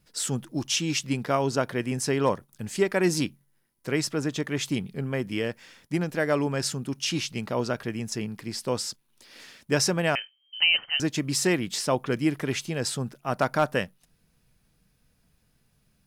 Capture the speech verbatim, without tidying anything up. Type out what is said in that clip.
sunt uciși din cauza credinței lor. În fiecare zi, treisprezece creștini, în medie, din întreaga lume sunt uciși din cauza credinței în Hristos. De asemenea, zece biserici sau clădiri creștine sunt atacate.